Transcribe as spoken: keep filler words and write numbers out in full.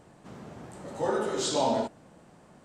According to Islam,